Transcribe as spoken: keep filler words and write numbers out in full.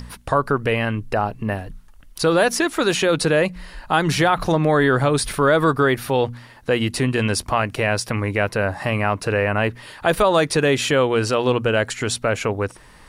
parker band dot net. So that's it for the show today. I'm Jacques Lamour, your host, forever grateful that you tuned in this podcast and we got to hang out today. And I, I felt like today's show was a little bit extra special with